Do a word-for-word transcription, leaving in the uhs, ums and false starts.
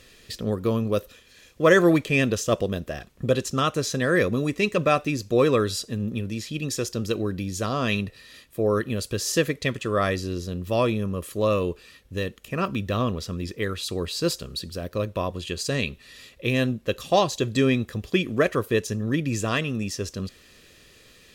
and we're going with whatever we can to supplement that. But it's not the scenario. When we think about these boilers and, you know, these heating systems that were designed for, you know, specific temperature rises and volume of flow that cannot be done with some of these air source systems, exactly like Bob was just saying. And the cost of doing complete retrofits and redesigning these systems